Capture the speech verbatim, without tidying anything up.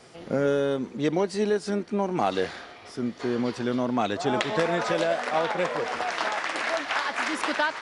Emoțiile sunt normale. Sunt emoțiile normale. Cele puternice le au trecut. Ați discutat